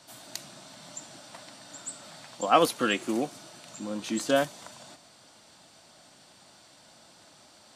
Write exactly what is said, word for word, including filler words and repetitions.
Well, that was pretty cool, wouldn't you say?